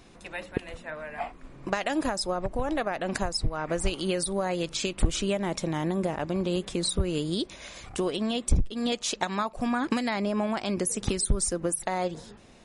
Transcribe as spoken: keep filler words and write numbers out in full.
ki bashi wannan shawara? Ba ɗan kasuwa ba ko wanda ba ɗan kasuwa ba zai iya zuwa ya ce to shi yana tunanin ga abin da yake so ya yi, to in ya ci, amma kuma muna neman waɗanda suke so su bi tsari.